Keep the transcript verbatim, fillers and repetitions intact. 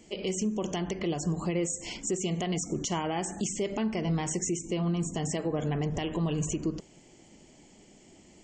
Es importante que las mujeres se sientan escuchadas y sepan que además existe una instancia gubernamental como el Instituto